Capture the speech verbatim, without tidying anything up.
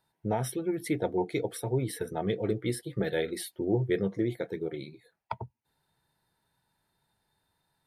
Následující tabulky obsahují seznamy olympijských medailistů v jednotlivých kategoriích.